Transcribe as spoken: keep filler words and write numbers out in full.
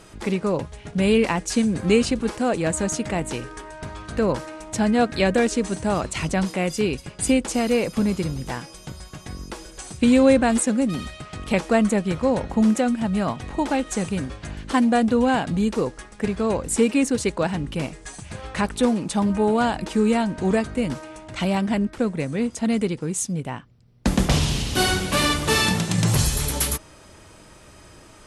그리고 매일 아침 네 시부터 여섯 시까지, 또 저녁 여덟 시부터 자정까지 세 차례 보내드립니다. 비오에이 방송은 객관적이고 공정하며 포괄적인 한반도와 미국 그리고 세계 소식과 함께 각종 정보와 교양, 오락 등 다양한 프로그램을 전해드리고 있습니다.